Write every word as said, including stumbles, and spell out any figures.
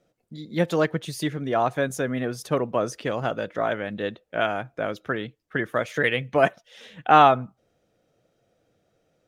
you have to like what you see from the offense. I mean, it was a total buzzkill how that drive ended. Uh, that was pretty pretty frustrating. But um,